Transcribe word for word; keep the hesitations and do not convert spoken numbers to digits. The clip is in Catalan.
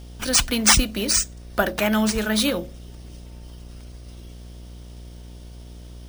Altres principis, per què no us hi regiu?